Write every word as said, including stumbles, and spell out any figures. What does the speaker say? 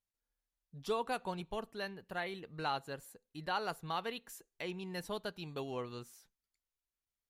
Gioca con i Portland Trail Blazers, i Dallas Mavericks e i Minnesota Timberwolves.